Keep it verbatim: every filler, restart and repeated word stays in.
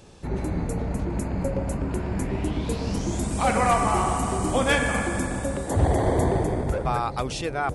Panorama honetan! Ba, hause da